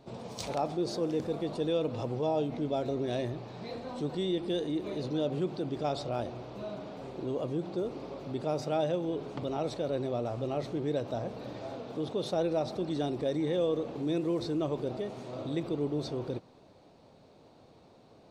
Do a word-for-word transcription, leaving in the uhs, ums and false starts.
रात में इसको लेकर के चले और भभुआ यूपी बॉर्डर में आए हैं, क्योंकि एक इसमें अभियुक्त विकास राय, जो अभियुक्त विकास राय है वो बनारस का रहने वाला है, बनारस में भी रहता है, तो उसको सारे रास्तों की जानकारी है और मेन रोड से ना होकर के लिंक रोडों से होकर